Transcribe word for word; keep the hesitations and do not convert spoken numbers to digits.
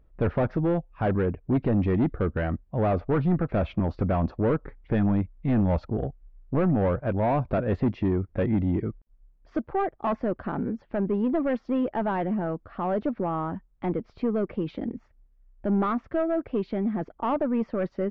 Their flexible, hybrid, weekend J D program allows working professionals to balance work, family, and law school. Learn more at law dot s h u dot e d u. Support also comes from the University of Idaho College of Law and its two locations. The Moscow location has all the resources